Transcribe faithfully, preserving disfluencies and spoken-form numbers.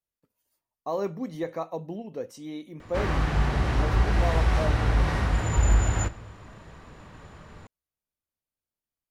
Але будь-яка облуда цієї імперії завжди мала певну.